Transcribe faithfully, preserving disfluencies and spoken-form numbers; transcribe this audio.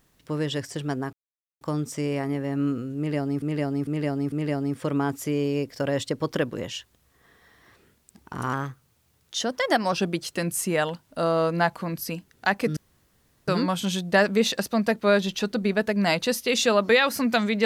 povieš, že chceš mať na konci, ja neviem, milióny, milióny, milióny, milióny informácií, ktoré ešte potrebuješ. A čo teda môže byť ten cieľ uh, na konci? Aké to hmm. možno, že dá, vieš aspoň tak povedať, že čo to býva tak najčastejšie? Lebo ja už som tam videla